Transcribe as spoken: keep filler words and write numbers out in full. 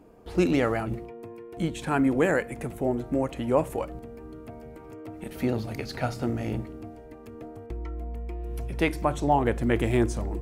completely around you. Each time you wear it, it conforms more to your foot. It feels like it's custom made. It takes much longer to make a hand sewn.